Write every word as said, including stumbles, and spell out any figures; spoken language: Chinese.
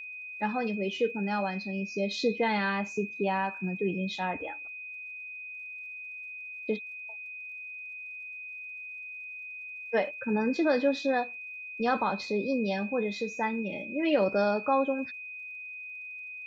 然后你回去可能要完成一些试卷呀、习题啊，可能就已经十二点了。就是对，可能这个就是你要保持一年或者是三年，因为有的高中